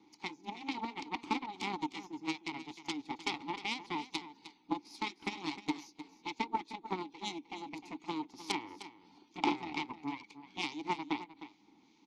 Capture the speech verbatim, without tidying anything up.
Because in any way, how do we know that this is not going to just change your fit? Well, the answer is that with straight through like this, if it were too cold to eat, it would be too cold to serve. So you'd have a break. Yeah, you'd have a break.